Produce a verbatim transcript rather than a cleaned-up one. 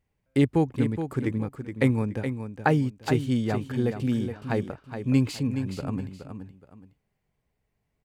ꯏꯄꯣꯛ ꯅꯨꯃꯤꯠ ꯈꯨꯗꯤꯡꯃꯛ ꯑꯩꯉꯣꯟꯗ ꯑꯩ ꯆꯍꯤ ꯌꯥꯝꯈꯠꯂꯛꯂꯤ ꯍꯥꯏꯕ ꯅꯤꯡꯁꯤꯡꯍꯟꯕ ꯑꯃꯅꯤ꯫